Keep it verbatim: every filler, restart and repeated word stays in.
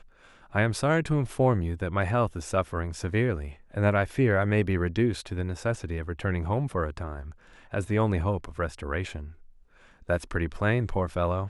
I am sorry to inform you that my health is suffering severely, and that I fear I may be reduced to the necessity of returning home for a time, as the only hope of restoration. That's pretty plain, poor fellow.